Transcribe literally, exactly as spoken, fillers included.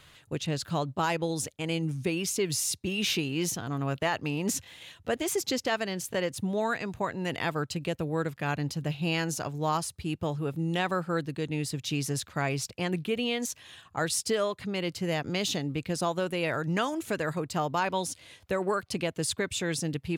which has called Bibles an invasive species. I don't know what that means, but this is just evidence that it's more important than ever to get the Word of God into the hands of lost people who have never heard the good news of Jesus Christ. And the Gideons are still committed to that mission because although they are known for their hotel Bibles, their work to get the scriptures into people's